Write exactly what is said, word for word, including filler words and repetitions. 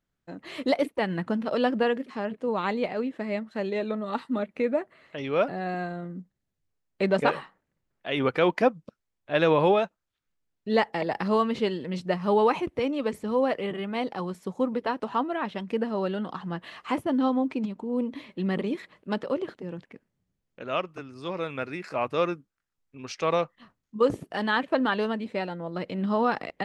لا استنى، كنت هقول لك درجة حرارته عالية قوي فهي مخليه لونه احمر كده. ايوه. آم، ايه ده ك... صح؟ ايوه كوكب، الا وهو. لا لا، هو مش ال... مش ده، هو واحد تاني، بس هو الرمال او الصخور بتاعته حمراء عشان كده هو لونه احمر. حاسه ان هو ممكن يكون المريخ. ما تقولي اختيارات كده. الارض، الزهره، المريخ، عطارد، المشتري. بص انا عارفه المعلومه دي فعلا والله، ان هو